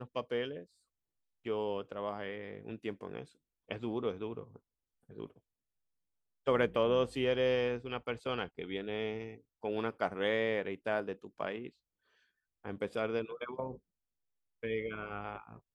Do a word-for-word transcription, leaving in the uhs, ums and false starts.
los papeles, yo trabajé un tiempo en eso. Es duro, es duro, es duro. Sobre todo si eres una persona que viene con una carrera y tal de tu país, a empezar de nuevo, pega,